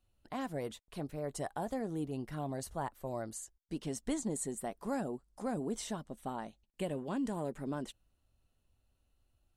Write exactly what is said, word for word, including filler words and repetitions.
average compared to other leading commerce platforms. Because businesses that grow, grow with Shopify. Get a one dollar per month